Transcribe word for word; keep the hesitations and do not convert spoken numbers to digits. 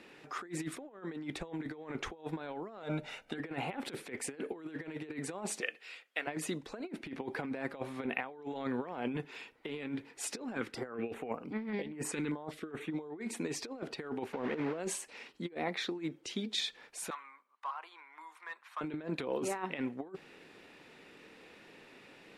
crazy form and you tell them to go on a twelve mile run, they're going to have to fix it or they're going to get exhausted. And I've seen plenty of people come back off of an hour long run and still have terrible form. Mm-hmm. And you send them off for a few more weeks and they still have terrible form unless you actually teach some body movement fundamentals yeah. and work